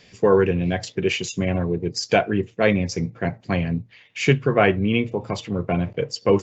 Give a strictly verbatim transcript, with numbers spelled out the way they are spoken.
forward in an expeditious manner with its debt refinancing plan should provide meaningful customer benefits, both